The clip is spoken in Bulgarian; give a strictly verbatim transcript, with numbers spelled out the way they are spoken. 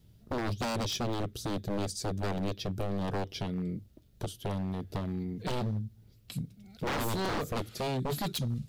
Може да е решил, нали, последните месеци едва ли не, че е бил нарочен, постоянни там... Е, аз мисля, че